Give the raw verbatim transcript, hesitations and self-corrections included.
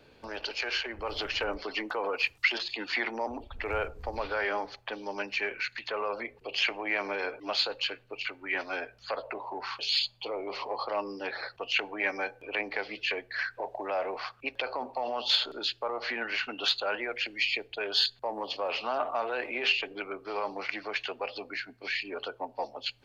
Mnie to cieszy i bardzo chciałem podziękować wszystkim firmom, które pomagają w tym momencie szpitalowi. Potrzebujemy maseczek, potrzebujemy fartuchów, strojów ochronnych, potrzebujemy rękawiczek, okularów i taką pomoc z paru firm żeśmy dostali. Oczywiście to jest pomoc ważna, ale jeszcze gdyby była możliwość, to bardzo byśmy prosili o taką pomoc.